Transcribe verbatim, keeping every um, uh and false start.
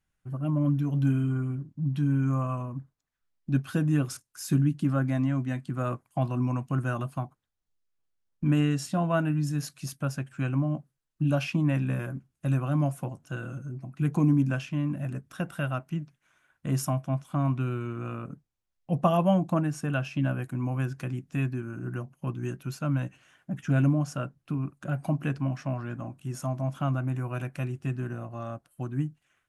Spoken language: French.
Vraiment dur de, de, euh, de prédire celui qui va gagner ou bien qui va prendre le monopole vers la fin. Mais si on va analyser ce qui se passe actuellement, la Chine, elle, est- elle est vraiment forte. Euh, Donc, l'économie de la Chine, elle est très, très rapide et ils sont en train de... euh, Auparavant, on connaissait la Chine avec une mauvaise qualité de leurs produits et tout ça, mais actuellement, ça a, tout, a complètement changé. Donc, ils sont en train d'améliorer la qualité de leurs euh, produits